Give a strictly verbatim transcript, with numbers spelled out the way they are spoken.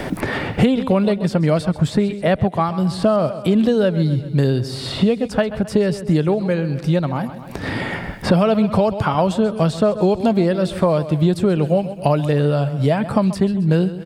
Helt grundlæggende, som I også har kunne se af programmet, så indleder vi med cirka tre kvarters dialog mellem Dian og mig. Så holder vi en kort pause, og så åbner vi ellers for det virtuelle rum og lader jer komme til med